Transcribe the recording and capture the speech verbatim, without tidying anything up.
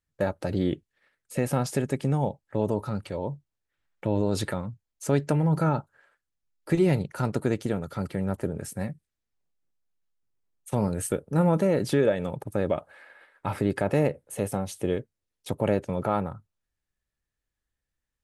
であったり、生産してる時の労働環境、労働時間、そういったものがクリアに監督できるような環境になってるんですね。そうなんです。なので、従来の、例えば、アフリカで生産してるチョコレートのガーナ